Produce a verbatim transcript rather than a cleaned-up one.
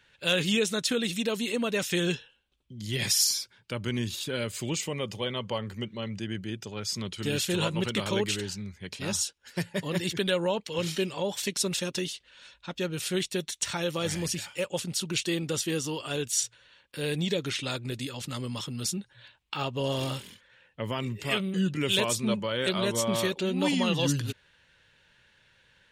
Äh, hier ist natürlich wieder wie immer der Phil. Yes, da bin ich äh, frisch von der Trainerbank mit meinem D B B-Dress natürlich. Der Phil hat noch in der Halle gewesen. Ja, klar. Yes. Und ich bin der Rob und bin auch fix und fertig. Hab ja befürchtet, teilweise muss ich eher offen zugestehen, dass wir so als äh, Niedergeschlagene die Aufnahme machen müssen. Aber da waren ein paar üble Phasen letzten, dabei. Im aber letzten Viertel nochmal rausgerissen.